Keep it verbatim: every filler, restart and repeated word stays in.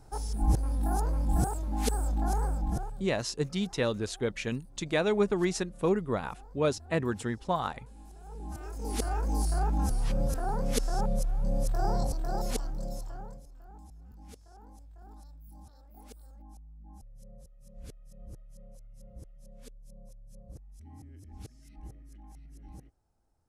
Yes, a detailed description, together with a recent photograph, was Edward's reply.